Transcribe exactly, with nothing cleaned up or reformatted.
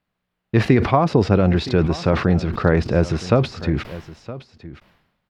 If the apostles had understood the sufferings of Christ as a substitute